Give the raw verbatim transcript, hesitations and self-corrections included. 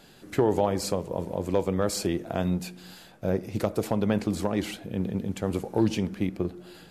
Pure voice of, of, of love and mercy, and uh, he got the fundamentals right in, in, in terms of urging people